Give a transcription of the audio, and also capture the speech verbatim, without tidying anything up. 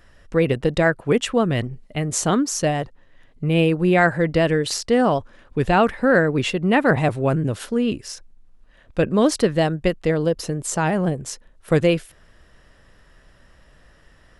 braided the dark witch woman, and some said, Nay, we are her debtors still. Without her we should never have won the fleece. But most of them bit their lips in silence, for they